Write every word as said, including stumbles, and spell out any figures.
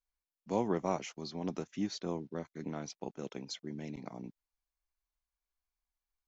Beau Rivage was one of the few still recognizable buildings remaining on.